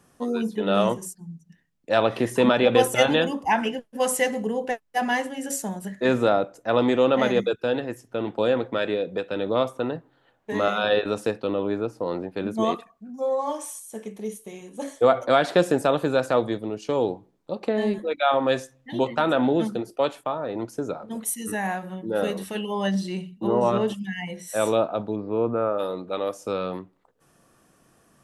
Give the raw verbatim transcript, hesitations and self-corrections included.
Vamos ver se Muito Luísa não. Sonza. Ela quis ser Amiga, Maria você do Bethânia. grupo, amiga, você do grupo é a mais Luísa Sonza. Exato. Ela mirou na Maria É, Bethânia, recitando um poema que Maria Bethânia gosta, né? é. Mas acertou na Luísa Sonza, infelizmente. No- Nossa, que tristeza. Eu, eu acho que assim, se ela fizesse ao vivo no show, ok, Aham, legal, mas botar na beleza. música, no Não, Spotify, não não precisava. precisava. Foi, Não, foi longe. Ousou não, demais. ela abusou da, da nossa